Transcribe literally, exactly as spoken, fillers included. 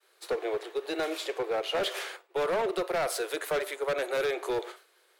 stopniowo, tylko dynamicznie pogarszać, bo rąk do pracy wykwalifikowanych na rynku